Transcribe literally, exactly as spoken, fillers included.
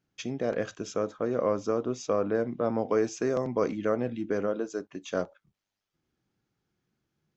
چین در اقتصادهای آزاد و سالم و مقایسه آن با ایران لیبرال ضد چپ